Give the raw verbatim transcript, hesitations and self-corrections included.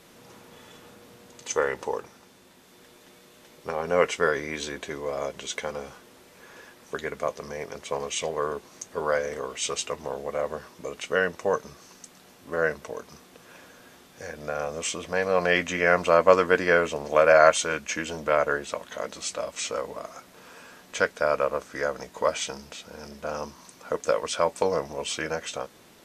It's very important. Now I know it's very easy to uh, just kind of forget about the maintenance on a solar array or system or whatever, but it's very important. Very important. And uh, this is mainly on the A G Ms. I have other videos on lead acid, choosing batteries, all kinds of stuff. So uh, check that out if you have any questions. And um, hope that was helpful, and we'll see you next time.